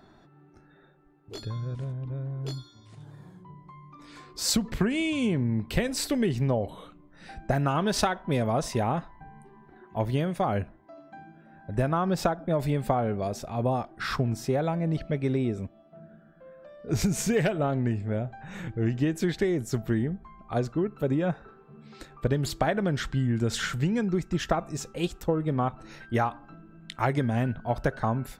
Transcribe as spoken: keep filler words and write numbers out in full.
Supreme, kennst du mich noch? Dein Name sagt mir was, ja? Auf jeden Fall. Der Name sagt mir auf jeden Fall was, aber schon sehr lange nicht mehr gelesen. Sehr lang nicht mehr. Wie geht's, wie steht's, Supreme? Alles gut bei dir? Bei dem Spider-Man-Spiel, das Schwingen durch die Stadt ist echt toll gemacht. Ja, allgemein, auch der Kampf.